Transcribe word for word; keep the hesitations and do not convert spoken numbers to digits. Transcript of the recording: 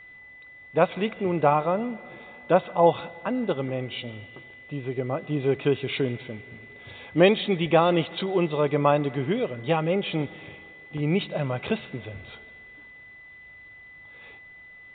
Das liegt nun daran, dass auch andere Menschen diese, Geme- diese Kirche schön finden. Menschen, die gar nicht zu unserer Gemeinde gehören. Ja, Menschen, die nicht einmal Christen sind.